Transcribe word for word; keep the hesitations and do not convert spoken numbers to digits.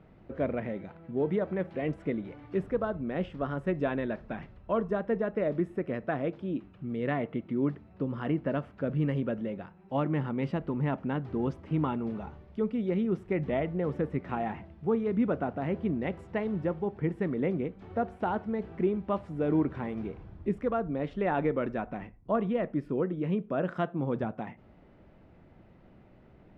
कर रहेगा, वो भी अपने फ्रेंड्स के लिए। इसके बाद मैश वहाँ से जाने लगता है और जाते जाते एबिस से कहता है कि मेरा एटीट्यूड तुम्हारी तरफ कभी नहीं बदलेगा और मैं हमेशा तुम्हें अपना दोस्त ही मानूंगा, क्योंकि यही उसके डैड ने उसे सिखाया है। वो ये भी बताता है कि नेक्स्ट टाइम जब वो फिर से मिलेंगे तब साथ में क्रीम पफ जरूर खाएंगे। इसके बाद मैशले आगे बढ़ जाता है और ये एपिसोड यहीं पर खत्म हो जाता है।